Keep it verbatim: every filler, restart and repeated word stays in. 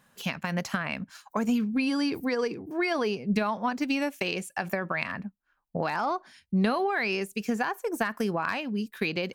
can't find the time, or they really, really, really don't want to be the face of their brand. Well, no worries, because that's exactly why we created